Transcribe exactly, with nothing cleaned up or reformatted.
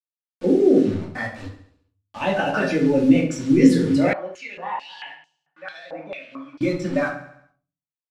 Ooh, I thought that you were next wizards. All right, let's hear that. Again, when you get to that